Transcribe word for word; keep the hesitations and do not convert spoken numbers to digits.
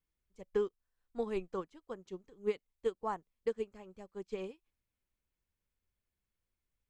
trật tự. Mô hình tổ chức quần chúng tự nguyện, tự quản được hình thành theo cơ chế